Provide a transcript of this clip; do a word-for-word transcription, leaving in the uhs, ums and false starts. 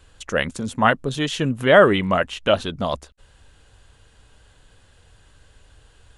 Strengthens my position very much, does it not?